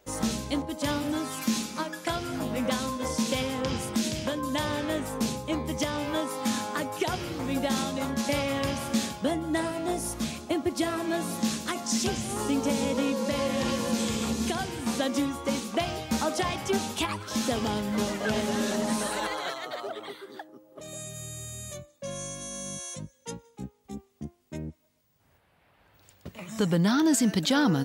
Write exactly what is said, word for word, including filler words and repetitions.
in pajamas are coming down the stairs. Bananas in pajamas are coming down in pairs. Bananas in pajamas are chasing teddy bears. 'Cause on Tuesdays they all try to catch them unawares. The Bananas in Pajama